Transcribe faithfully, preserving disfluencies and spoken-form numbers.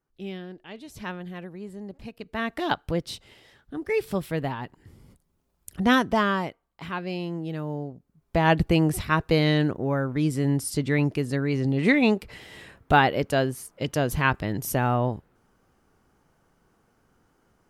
And I just haven't had a reason to pick it back up, which I'm grateful for that. Not that having, you know, bad things happen or reasons to drink is a reason to drink, but it does, it does happen. So